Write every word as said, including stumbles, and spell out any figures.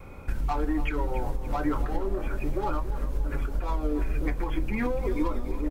haber hecho varios podios, así que bueno, el resultado es, es positivo y bueno,